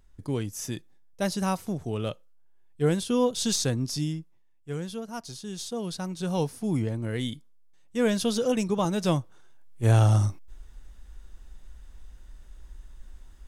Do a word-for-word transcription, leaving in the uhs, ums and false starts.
过一次，但是他复活了。有人说是神迹，有人说他只是受伤之后复原而已，也有人说是恶灵古堡那种痒